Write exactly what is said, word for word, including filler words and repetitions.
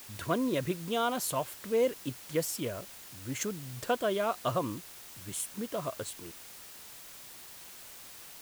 ध्वन्यभिज्ञानसाफ्ट्वेर् इत्यस्य विशुद्धतया अहं विस्मितः अस्मि।